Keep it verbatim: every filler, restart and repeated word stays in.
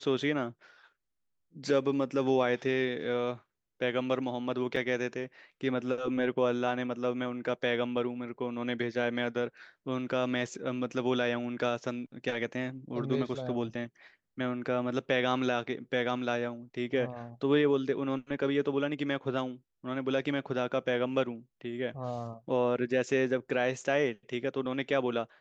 सोचिए ना, जब मतलब वो आए थे अ, पैगंबर मोहम्मद, वो क्या कहते थे कि मतलब मेरे को अल्लाह ने, मतलब मैं उनका पैगंबर हूँ, मेरे को उन्होंने भेजा है, मैं अदर उनका मैस अ, मतलब वो लाया हूँ, उनका सन क्या कहते हैं उर्दू में, संदेश कुछ लाया तो हूँ। बोलते हैं। मैं उनका मतलब पैगाम ला के पैगाम लाया हूँ, ठीक है। हाँ। तो वो ये बोलते, उन्होंने कभी ये तो बोला नहीं कि मैं खुदा हूँ, उन्होंने बोला कि मैं खुदा का पैगंबर हूँ, ठीक है। हाँ। और जैसे जब क्राइस्ट आए, ठीक है, तो उन्होंने क्या बोला